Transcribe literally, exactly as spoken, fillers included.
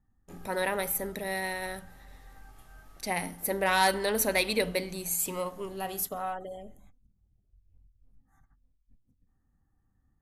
Il panorama è sempre, cioè, sembra, non lo so, dai video bellissimo, la visuale.